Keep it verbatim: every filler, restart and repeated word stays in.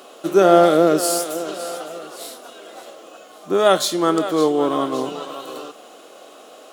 دست ببخشی منو تو رو قرآنو